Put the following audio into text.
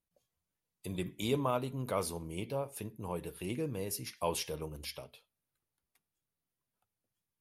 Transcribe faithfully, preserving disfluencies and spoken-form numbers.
In dem ehemaligen Gasometer finden heute regelmäßig Ausstellungen statt.